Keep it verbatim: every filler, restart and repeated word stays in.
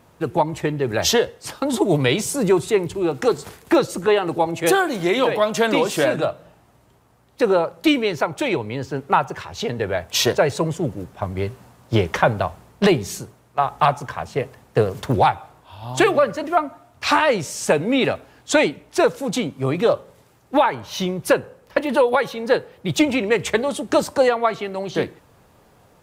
的光圈，对不对？是三十五没事就现出了各各式各样的光圈。这里也有光圈螺旋。第四个，这个地面上最有名的是纳兹卡线，对不对？是在松树谷旁边也看到类似那阿兹卡线的图案。哦、所以我告诉你，这地方太神秘了。所以这附近有一个外星镇，它就叫外星镇，你进去里面全都是各式各样外星的东西。